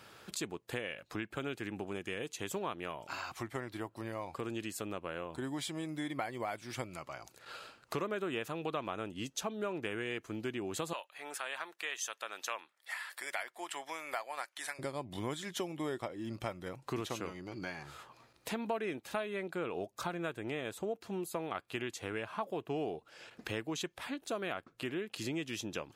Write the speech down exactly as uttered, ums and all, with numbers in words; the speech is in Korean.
지 못해 불편을 드린 부분에 대해 죄송하며 아 불편을 드렸군요. 그런 일이 있었나 봐요. 그리고 시민들이 많이 와주셨나 봐요. 그럼에도 예상보다 많은 이천 명 내외의 분들이 오셔서 행사에 함께해 주셨다는 점. 야, 그 넓고 좁은 낙원 악기 상가가 무너질 정도의 인파인데요. 그렇죠. 이천 명이면 네. 탬버린, 트라이앵글, 오카리나 등의 소모품성 악기를 제외하고도 백오십팔 점의 악기를 기증해 주신 점.